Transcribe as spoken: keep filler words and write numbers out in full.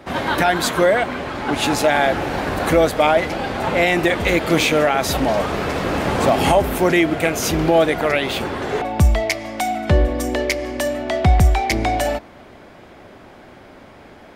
Times Square, which is uh, close by, and the Eco Shiraz Mall. So hopefully we can see more decoration.